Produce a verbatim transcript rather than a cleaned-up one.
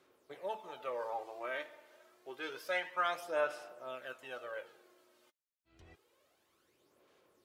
We open the door all the way. We'll do the same process uh, at the other end.